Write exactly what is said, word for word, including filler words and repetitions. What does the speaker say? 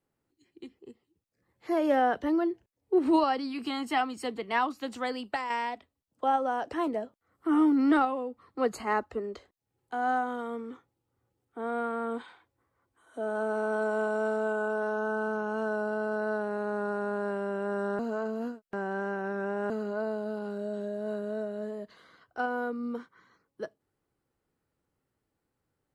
Hey, uh, Penguin? What, are you gonna tell me something else that's really bad? Well, uh, kinda. Oh, no. What's happened? Um, uh, uh, uh, um...